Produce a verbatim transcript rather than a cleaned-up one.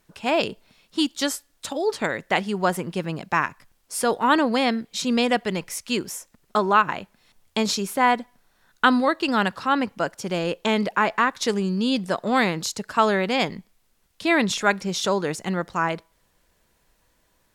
okay. He just told her that he wasn't giving it back. So on a whim, she made up an excuse, a lie. And she said, I'm working on a comic book today and I actually need the orange to color it in. Kieran shrugged his shoulders and replied,